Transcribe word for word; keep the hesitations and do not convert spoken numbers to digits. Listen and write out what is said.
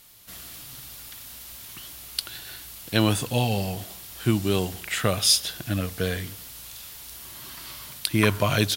and with all who will trust and obey. He abides